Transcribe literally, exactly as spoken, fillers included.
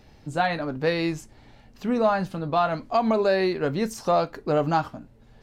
Zayin Amud Beis, three lines from the bottom. Amar le Rav Yitzchak le Rav Nachman.